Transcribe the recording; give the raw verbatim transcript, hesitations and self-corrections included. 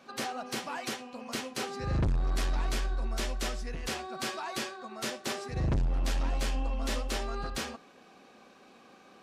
dela. Vai tomando pau xerereca, vai tomando pau xerereca, vai tomando pau xerereca, vai tomando, tomando, tomando.